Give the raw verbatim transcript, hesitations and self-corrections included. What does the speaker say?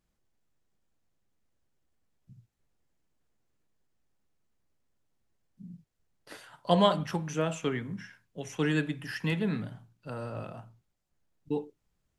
Ama çok güzel soruymuş. O soruyu da bir düşünelim mi? Ee, bu